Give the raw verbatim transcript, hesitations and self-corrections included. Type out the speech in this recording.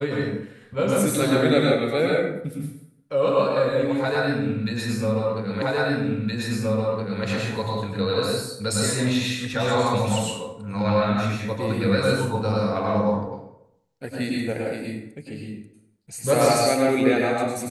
طيب بس بس تطلع جميلة بقى فاهم. اه يعني وحاليا باذن الله رب حاليا باذن الله رب ماشي في خطوه الجواز، بس يعني مش مش عاوز اقعد في مصر، ان هو انا امشي في خطوه الجواز اكيد وافضل على بره. اكيد لا اكيد اكيد. بس بس تعرف بقى انا اقول لي انا عاوز